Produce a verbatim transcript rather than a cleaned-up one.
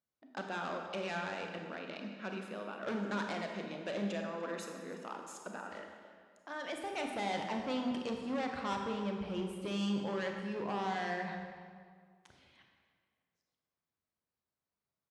about A I and writing. How do you feel about it? Or not an opinion, but in general, what are some of your thoughts about it? Um, it's like I said, I think if you are copying and pasting, or if you are